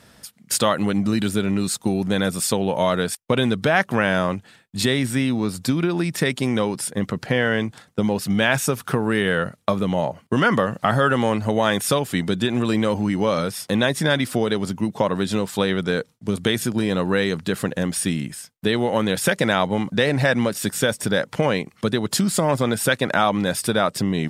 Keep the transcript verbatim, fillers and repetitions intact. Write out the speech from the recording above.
starting with Leaders of the New School, then as a solo artist. But in the background, Jay-Z was dutifully taking notes and preparing the most massive career of them all. Remember, I heard him on Hawaiian Sophie, but didn't really know who he was. In nineteen ninety-four, there was a group called Original Flavor that was basically an array of different M Cs. They were on their second album. They hadn't had much success to that point, but there were two songs on the second album that stood out to me.